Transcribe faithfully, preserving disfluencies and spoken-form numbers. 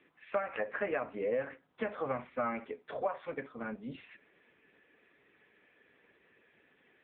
cinq la Treillardière, quatre-vingt-cinq trois cent quatre-vingt-dix